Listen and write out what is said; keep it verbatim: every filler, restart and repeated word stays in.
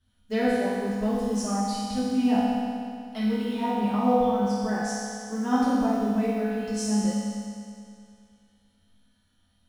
Therefore with both his arms he took me up, and when he had me all upon his breast, remounted by the way where he descended.